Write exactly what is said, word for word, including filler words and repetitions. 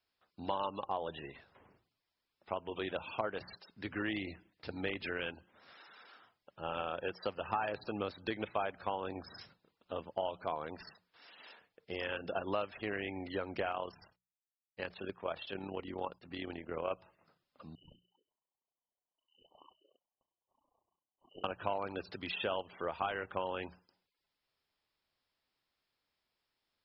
momology. Probably the hardest degree to major in. Uh, it's of the highest and most dignified callings of all callings. And I love hearing young gals answer the question, what do you want to be when you grow up? Um, on a calling that's to be shelved for a higher calling.